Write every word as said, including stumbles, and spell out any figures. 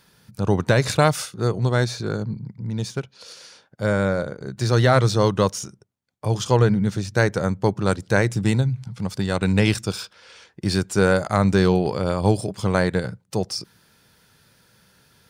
Robert Dijkgraaf, uh, onderwijsminister. Uh, uh, het is al jaren zo dat hogescholen en universiteiten aan populariteit winnen. Vanaf de jaren negentig is het uh, aandeel uh, hoogopgeleide tot